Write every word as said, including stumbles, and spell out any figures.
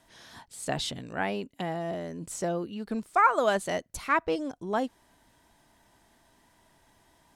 session, right? And so you can follow us at Tapping Life